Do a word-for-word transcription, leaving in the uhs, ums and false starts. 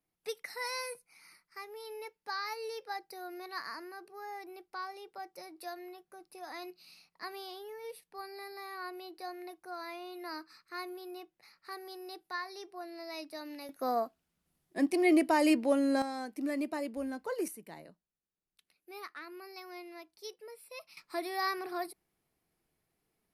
because हामी नेपालीबाट हो मेरो आमा बुवा नेपालीबाट जन्मेको थियो अनि हामी इंग्लिश बोल्नलाई हामी जन्मेको हैन हामी ने हामी नेपाली बोल्नलाई जन्मेको अनि तिमीले नेपाली बोल्न तिमीलाई नेपाली बोल्न कसले सिकायो मेरो आमाले when my kid must say हजुर आमा हजुर